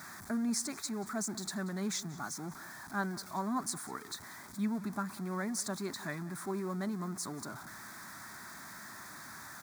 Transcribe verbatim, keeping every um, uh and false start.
Only stick to your present determination, Basil, and I'll answer for it. You will be back in your own study at home before you are many months older.